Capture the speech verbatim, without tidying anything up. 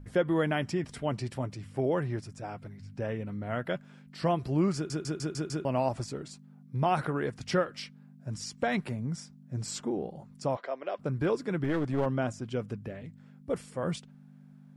February nineteenth, twenty twenty-four. Here's what's happening today in America. Trump loses on officers, mockery of the church, and spankings in school. It's all coming up. Then Bill's going to be here with your message of the day. But first,